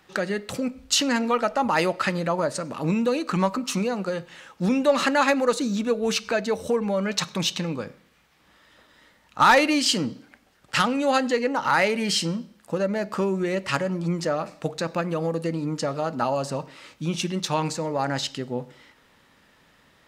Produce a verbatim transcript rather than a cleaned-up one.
까지 통칭한 걸 갖다 마요카인이라고 해서 운동이 그만큼 중요한 거예요. 운동 하나 함으로써 이백오십 가지 호르몬을 작동시키는 거예요. 아이리신, 당뇨 환자에게는 아이리신, 그 다음에 그 외에 다른 인자, 복잡한 영어로 된 인자가 나와서 인슐린 저항성을 완화시키고